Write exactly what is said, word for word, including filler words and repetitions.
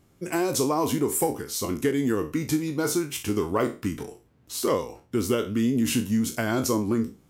Ads allows you to focus on getting your B two B message to the right people. So, does that mean you should use ads on LinkedIn?